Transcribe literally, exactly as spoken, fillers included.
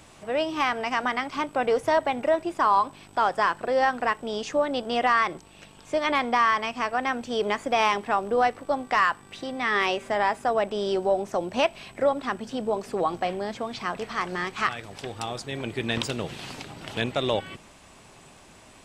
เบอร์ริงแฮมนะคะมานั่งแท่นโปรดิวเซอร์เป็นเรื่องที่สองต่อจากเรื่องรักนี้ชั่วนิดนิรันดร์ซึ่งอนันดานะคะก็นำทีมนักแสดงพร้อมด้วยผู้กำกับพี่นายสรัสวดีวงสมเพชรร่วมทำพิธีบวงสรวงไปเมื่อช่วงเช้าที่ผ่านมาค่ะของ Full House นี่มันคือเน้นสนุกเน้นตลก